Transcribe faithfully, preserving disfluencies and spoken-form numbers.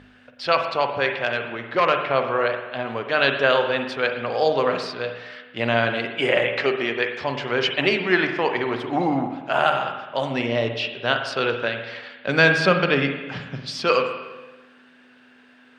a tough topic, and we've got to cover it, and we're going to delve into it, and all the rest of it, you know, and it, yeah, it could be a bit controversial. And he really thought he was, ooh, ah, on the edge, that sort of thing. And then somebody sort of